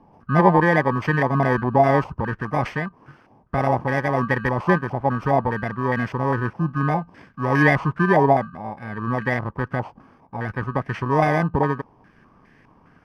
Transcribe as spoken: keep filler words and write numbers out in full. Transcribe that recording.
No concurrió a la comisión de la Cámara de Diputados por este caso, para bajar la interpelación que fue anunciada por el Partido Venezolano es legítima, y ahí va a asistir y ahí va a brindar todas las respuestas a las consultas que se le hagan, pero que